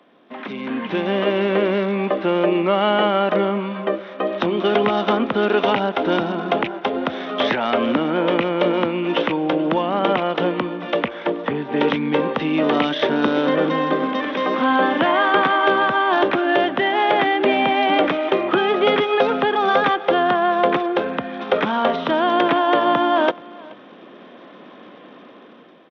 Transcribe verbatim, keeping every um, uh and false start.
Сенің арым сыңғырлаған сырғаты, жаның шуағын сөздеріңмен сыйлашы. Қара көзіме көздеріңнің сырласы қашып.